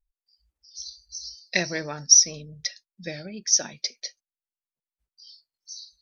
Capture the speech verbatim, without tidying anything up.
Everyone seemed very excited.